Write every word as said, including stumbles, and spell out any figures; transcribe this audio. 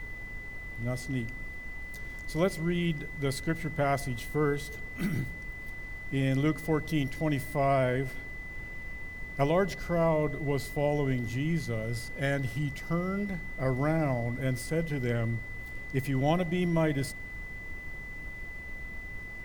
That's neat. So let's read the scripture passage first. In Luke fourteen twenty-five, a large crowd was following Jesus, and he turned around and said to them, "If you want to be my disciples,